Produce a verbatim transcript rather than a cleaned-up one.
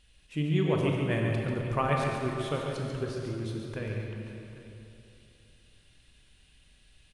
She knew what it meant and the price at which such simplicity was obtained.